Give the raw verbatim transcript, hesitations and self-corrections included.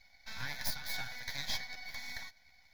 I S O certification.